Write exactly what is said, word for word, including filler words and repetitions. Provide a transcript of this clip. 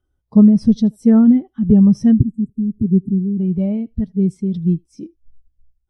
Come associazione abbiamo sempre cercato di trovare idee per dei servizi.